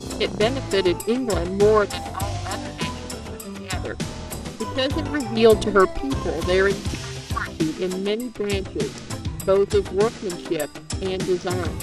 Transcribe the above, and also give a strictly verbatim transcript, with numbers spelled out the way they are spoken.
It benefited England more than all other nations put together, because it revealed to her people their inferiority in many branches, both of workmanship and design.